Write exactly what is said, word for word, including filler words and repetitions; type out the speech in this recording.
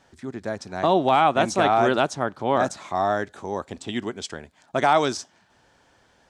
If you were to die tonight. Oh, wow. That's like, God, that's hardcore. That's hardcore. Continued witness training. Like I was,